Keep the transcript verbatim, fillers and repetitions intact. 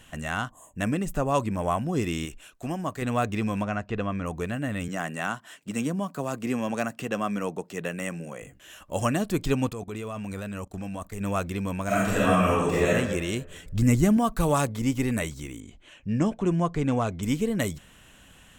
anya na minista wa ũgima wa mwĩrĩ kuma mwaka-inĩ wa ngiri ĩmwe magana kenda ma mĩrongo ĩnana na inyanya nginyagia mwaka wa ngiri ĩmwe magana kenda ma mĩrongo kenda na ĩmwe. Oho nĩ atuĩkire mũtongoria wa mũng'ethanĩro kuma mwaka-inĩ wa ngiri ĩmwe magana kenda ma mĩrongo kenda na igĩrĩ nginyagia mwaka wa ngiri igĩrĩ na igĩrĩ. No kũrĩ mwaka-inĩ wa ngiri igĩrĩ na igĩrĩ